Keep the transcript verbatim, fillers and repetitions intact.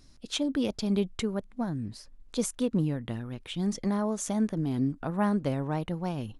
It shall be attended to at once. Just give me your directions and I will send the men around there right away.